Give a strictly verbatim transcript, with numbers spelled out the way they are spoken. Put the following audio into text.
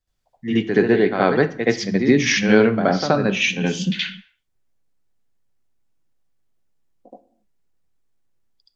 ligde de rekabet etmediği düşünüyorum ben. Sen ne düşünüyorsun?